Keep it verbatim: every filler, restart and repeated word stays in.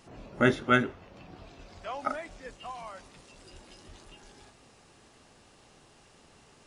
Where's where? Don't make this hard.